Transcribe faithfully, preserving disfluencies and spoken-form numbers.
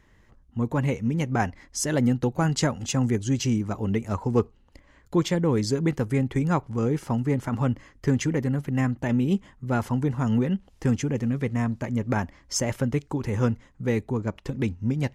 Mối quan hệ Mỹ-Nhật Bản sẽ là nhân tố quan trọng trong việc duy trì và ổn định ở khu vực. Cuộc trao đổi giữa biên tập viên Thúy Ngọc với phóng viên Phạm Huân, thường trú Đài Tiếng nói Việt Nam tại Mỹ và phóng viên Hoàng Nguyễn, thường trú Đài Tiếng nói Việt Nam tại Nhật Bản sẽ phân tích cụ thể hơn về cuộc gặp thượng đỉnh Mỹ-Nhật.